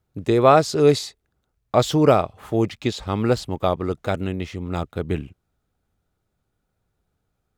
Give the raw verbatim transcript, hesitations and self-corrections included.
دیواس ٲسۍ اسورا فوج کِس حملس مُقابلہٕ کرنہٕ نِش ناقٲبِل۔